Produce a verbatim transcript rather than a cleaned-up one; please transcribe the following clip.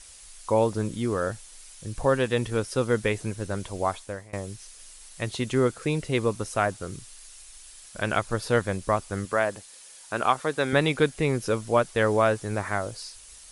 gold and ewer, and poured it into a silver basin for them to wash their hands. And she drew a clean table beside them. An upper servant brought them bread, and offered them many good things of what there was in the house.